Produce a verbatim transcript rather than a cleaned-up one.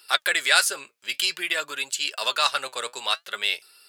అక్కడి వ్యాసం వికీపీడియా గురించి అవగాహన కొరకు మాత్రమే.